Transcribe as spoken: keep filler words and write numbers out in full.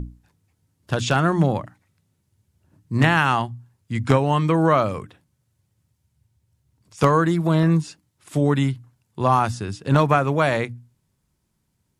Touchdown or more. Now you go on the road. thirty wins, forty losses. And oh, by the way,